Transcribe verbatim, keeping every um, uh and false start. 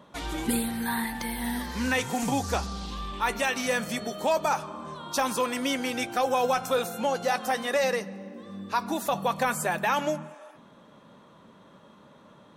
Mnaikumbuka ajali ya M V Bukoba? Chanzo ni mimi, nikaua watu elfu moja. Hata Nyerere hakufa kwa kansa ya damu.